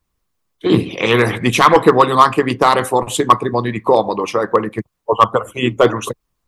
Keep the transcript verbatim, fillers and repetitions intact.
Sì, e diciamo che vogliono anche evitare forse i matrimoni di comodo, cioè quelli che si sposano per finta, giusto?